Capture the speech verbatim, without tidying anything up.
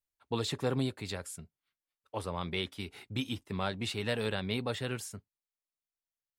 Bulaşıklarımı yıkayacaksın. O zaman belki bir ihtimal bir şeyler öğrenmeyi başarırsın.